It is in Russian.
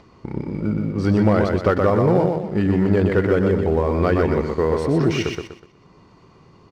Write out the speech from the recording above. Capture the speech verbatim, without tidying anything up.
занимаюсь не так давно, и у меня никогда не было наемных служащих.